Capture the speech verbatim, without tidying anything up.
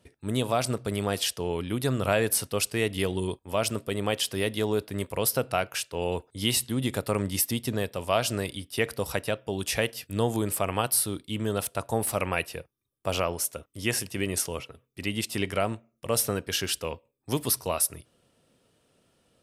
Мне важно понимать, что людям нравится то, что я делаю. Важно понимать, что я делаю это не просто так, что есть люди, которым действительно это важно, и те, кто хотят получать новую информацию именно в таком формате. Пожалуйста, если тебе не сложно, перейди в Telegram, просто напиши, что выпуск классный.